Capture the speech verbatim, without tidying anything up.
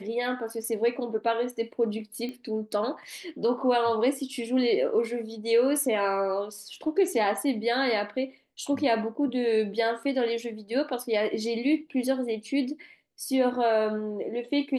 rien parce que c'est vrai qu'on peut pas rester productif tout le temps. Donc ouais, en vrai, si tu joues les- aux jeux vidéo, c'est un, je trouve que c'est assez bien. Et après, je trouve qu'il y a beaucoup de bienfaits dans les jeux vidéo parce que j'ai lu plusieurs études sur euh, le fait que